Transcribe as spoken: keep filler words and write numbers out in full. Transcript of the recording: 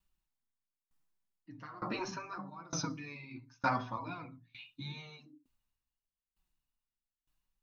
Estava pensando agora sobre o que você estava falando, e